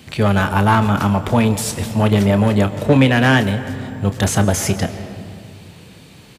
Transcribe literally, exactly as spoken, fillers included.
ukiwa na alama ama points elfu moja mia moja kumi na nane nukta saba sita.